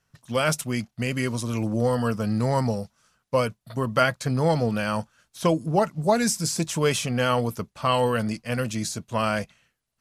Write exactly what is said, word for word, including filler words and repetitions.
last week, maybe it was a little warmer than normal, but we're back to normal now. So what what is the situation now with the power and the energy supply